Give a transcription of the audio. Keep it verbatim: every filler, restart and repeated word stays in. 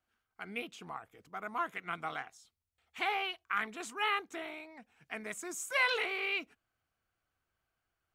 A niche market, but a market nonetheless. Hey, I'm just ranting, and this is silly!